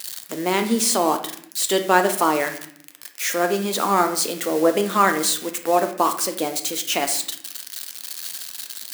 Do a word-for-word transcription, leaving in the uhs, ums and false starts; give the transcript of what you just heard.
The man he sought stood by the fire, shrugging his arms into a webbing harness which brought a box against his chest.